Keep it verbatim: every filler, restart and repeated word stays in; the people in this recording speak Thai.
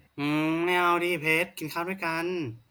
อืมไม่เอาดิเพชรกินข้าวด้วยกัน